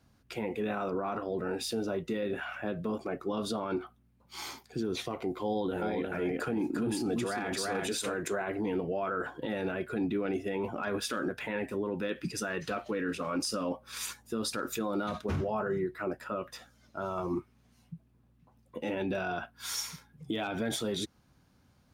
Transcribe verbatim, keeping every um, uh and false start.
can't get out of the rod holder. And as soon as I did, I had both my gloves on because it was fucking cold, and I, I, I couldn't loosen the drag, so it just started dragging me in the water, and I couldn't do anything. I was starting to panic a little bit because I had duck waders on, so if those start filling up with water, you're kind of cooked. Um, and uh, yeah, eventually I just